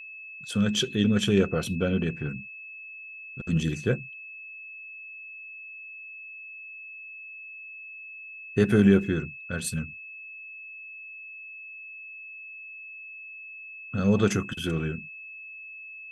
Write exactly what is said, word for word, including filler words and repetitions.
Sonra ç- elma çayı yaparsın. Ben öyle yapıyorum öncelikle. Hep öyle yapıyorum Ersin'im. Ha, o da çok güzel oluyor.